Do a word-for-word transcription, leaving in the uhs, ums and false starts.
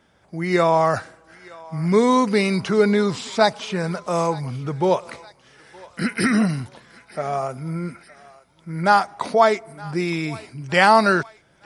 We are moving to a new section of the book. uh, n- not quite the downer